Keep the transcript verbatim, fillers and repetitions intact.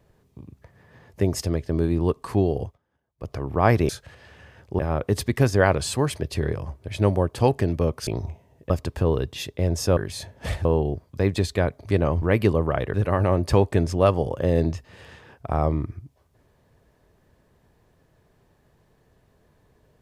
things to make the movie look cool. But the writing, uh, it's because they're out of source material. There's no more Tolkien books left to pillage. And so, so they've just got, you know, regular writers that aren't on Tolkien's level. And um,